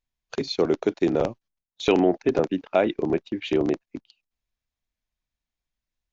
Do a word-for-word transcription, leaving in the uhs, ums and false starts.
Pris sur le côté nord, surmonté d'un vitrail aux motifs géométriques.